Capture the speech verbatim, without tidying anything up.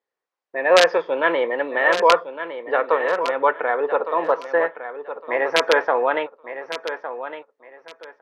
मैंने तो ऐसा सुना नहीं, मैंने मैं बहुत सुना नहीं जाता हूँ यार, मैं बहुत ट्रैवल करता हूँ बस से, मेरे साथ तो ऐसा हुआ नहीं, मेरे साथ तो ऐसा हुआ नहीं, मेरे साथ तो ऐसा